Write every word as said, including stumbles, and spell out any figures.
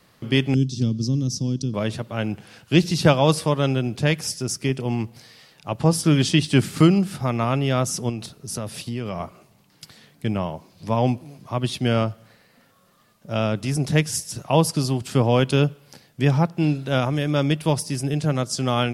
Beten nötig, aber besonders heute, weil ich habe einen richtig herausfordernden Text. Es geht um Apostelgeschichte fünf, Hananias und Sapphira. Genau. Warum habe ich mir äh, diesen Text ausgesucht für heute? Wir hatten, äh, haben ja immer mittwochs diesen internationalen